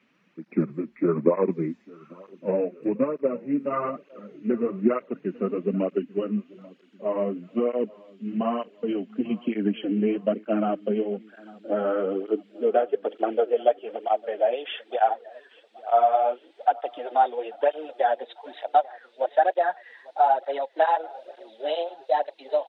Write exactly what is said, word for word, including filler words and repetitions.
کردار دی او خدا د هینا لږ زیاته فیصده زما د ژوند زه ما په یو کلي کې د شنډې برکانا په یو داسې پسمانده ضلع کې زما پیدایش بیا هلته کې زما لویېدل بیا د سکول سبق ورسره بیا د یو پلار زوی بیا د پنځه